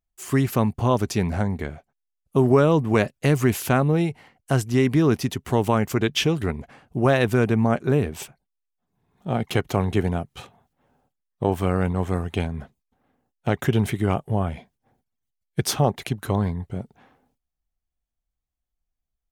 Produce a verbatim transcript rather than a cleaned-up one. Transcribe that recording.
free from poverty and hunger, a world where every family has the ability to provide for their children wherever they might live. I kept on giving up, over and over again. I couldn't figure out why. It's hard to keep going, but